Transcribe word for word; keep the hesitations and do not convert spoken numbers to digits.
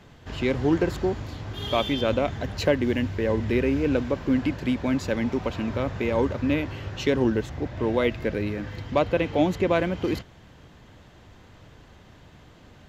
Share holders को काफ़ी ज़्यादा अच्छा डिविडेंड पे आउट दे रही है, लगभग तेईस पॉइंट सात दो परसेंट का पे आउट अपने शेयर होल्डर्स को प्रोवाइड कर रही है। बात करें कॉन्स के बारे में तो इस